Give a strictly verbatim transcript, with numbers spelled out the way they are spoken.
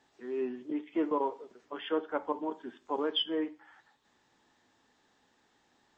z Miejskiego Ośrodka Pomocy Społecznej